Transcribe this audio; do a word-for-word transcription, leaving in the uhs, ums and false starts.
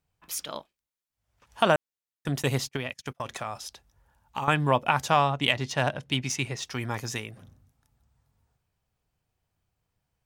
App Store. Hello, welcome to the History Extra podcast. I'm Rob Attar, the editor of B B C History magazine.